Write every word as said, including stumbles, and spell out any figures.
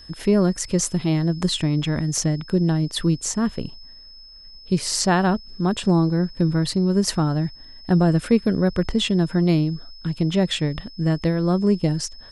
Felix kissed the hand of the stranger and said, "Good night, sweet Safie." He sat up much longer, conversing with his father, and by the frequent repetition of her name, I conjectured that their lovely guest